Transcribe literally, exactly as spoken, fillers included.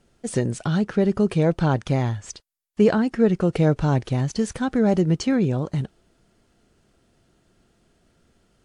Listens iCritical Care Podcast. The iCritical Care Podcast is copyrighted material and